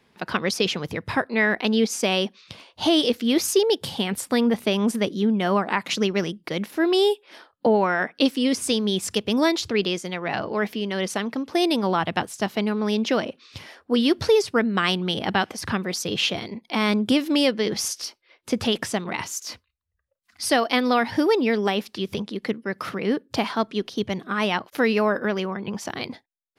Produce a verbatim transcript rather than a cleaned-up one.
a conversation with your partner and you say, hey, if you see me canceling the things that you know are actually really good for me, or if you see me skipping lunch three days in a row, or if you notice I'm complaining a lot about stuff I normally enjoy, will you please remind me about this conversation and give me a boost to take some rest? So, and Laura, who in your life do you think you could recruit to help you keep an eye out for your early warning sign?